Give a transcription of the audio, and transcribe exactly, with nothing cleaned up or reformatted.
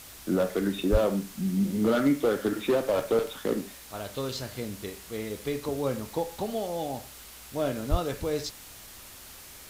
la felicidad, un granito de felicidad para toda esa gente. Para toda esa gente. Eh, Peco, bueno, ¿cómo, bueno, no? Después